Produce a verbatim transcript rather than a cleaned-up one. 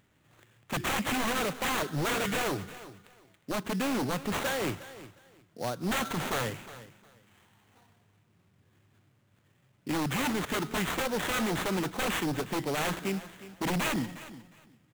To teach you how to fight, where to go, what to do, what to say, what not to say. You know, Jesus could have preached several sermons some of the questions that people ask him, but he didn't.